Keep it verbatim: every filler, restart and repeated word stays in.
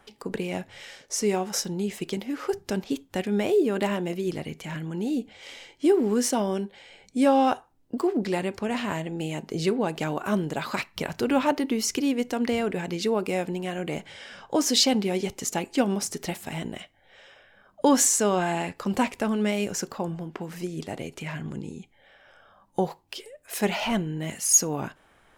och brev. Så jag var så nyfiken. Hur sjutton hittar du mig och det här med vila dig till harmoni? Jo, sa hon. Jag googlade på det här med yoga och andra chakrat. Och då hade du skrivit om det och du hade yogaövningar och det. Och så kände jag jättestarkt, jag måste träffa henne. Och så kontaktade hon mig och så kom hon på vila dig till harmoni. Och för henne så